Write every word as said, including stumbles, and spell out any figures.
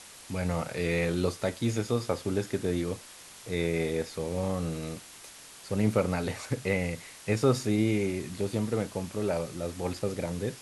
Bueno, eh, los taquis, esos azules que te digo, eh, son, son infernales. Eh, eso sí, yo siempre me compro la- las bolsas grandes